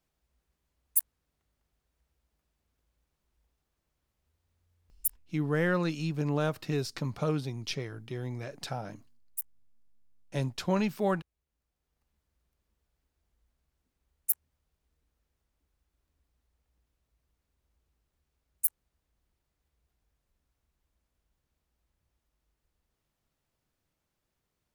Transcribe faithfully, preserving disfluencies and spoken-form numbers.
He rarely even left his composing chair during that time. And twenty-four